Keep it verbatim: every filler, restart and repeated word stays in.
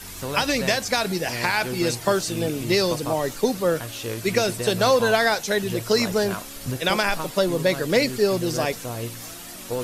So I think that's got to be the happiest person in the deal is Amari Cooper, because to know that I got traded to Cleveland and I'm gonna have to play with Baker Mayfield is like